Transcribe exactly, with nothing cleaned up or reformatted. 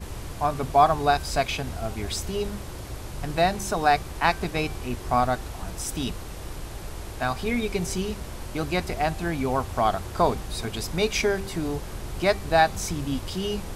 on the bottom left section of your Steam, and then select Activate a Product on Steam. Now here you can see you'll get to enter your product code. So just make sure to get that C D key